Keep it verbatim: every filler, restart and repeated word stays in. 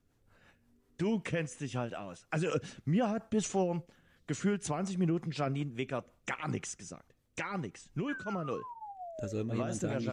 Du kennst dich halt aus. Also mir hat bis vor gefühlt zwanzig Minuten Janine Wickert gar nichts gesagt. Gar nichts. null Komma null. Da soll mal jemand sagen, ich